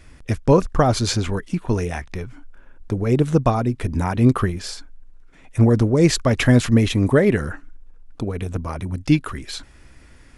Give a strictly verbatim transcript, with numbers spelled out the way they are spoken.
If both processes were equally active, the weight of the body could not increase, and were the waste by transformation greater, the weight of the body would decrease.